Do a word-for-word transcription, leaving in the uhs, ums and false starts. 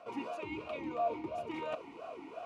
to take you out.